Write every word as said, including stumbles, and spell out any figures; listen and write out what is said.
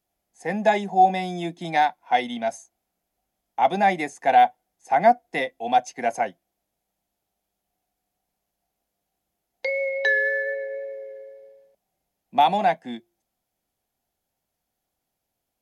仙台方面行きが入ります。危ないですから下がってお待ちください。まもなく